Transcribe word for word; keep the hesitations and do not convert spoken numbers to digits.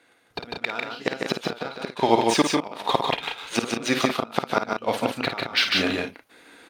Damit gar nicht erst der Verdacht der Korruption aufkommt, sind sie von Anfang an offen Karten spielen.